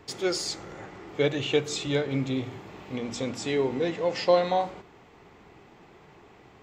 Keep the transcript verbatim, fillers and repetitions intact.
Das werde ich jetzt hier in, die, in den Senseo Milchaufschäumer